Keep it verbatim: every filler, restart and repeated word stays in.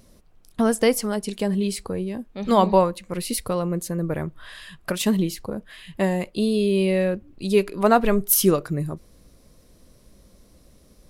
Але, здається, вона тільки англійською є. Uh-huh. Ну, або, типу, російською, але ми це не беремо. Коротше, англійською. Е, і є, вона прям ціла книга.